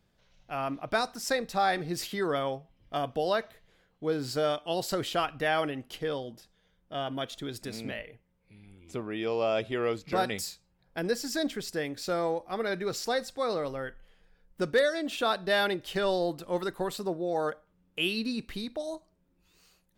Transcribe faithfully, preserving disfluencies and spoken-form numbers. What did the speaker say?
Um, about the same time, his hero, uh, Bullock, was uh, also shot down and killed, uh, much to his dismay. Mm. It's a real uh, hero's journey. But, and this is interesting, so I'm going to do a slight spoiler alert. The Baron shot down and killed, over the course of the war, eighty people.